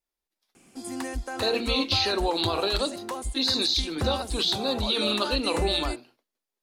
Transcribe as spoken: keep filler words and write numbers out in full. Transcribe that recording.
Armi i d-carweɣ merriɣet i sen-slemdeɣ tussna n yimenɣi n Ṛuman.